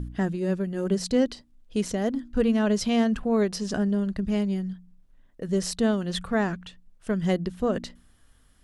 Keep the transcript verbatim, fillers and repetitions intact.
"Have you ever noticed it?" he said, putting out his hand towards his unknown companion. "This stone is cracked from head to foot."